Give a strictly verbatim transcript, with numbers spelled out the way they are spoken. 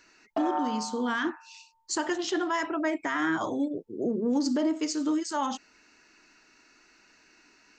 tudo isso lá, só que a gente não vai aproveitar o- o- os benefícios do resort.